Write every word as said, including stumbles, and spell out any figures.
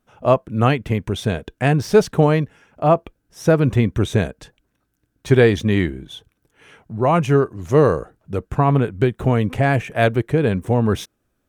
up nineteen percent, and Syscoin up seventeen percent. Today's news. Roger Ver, the prominent Bitcoin Cash advocate and former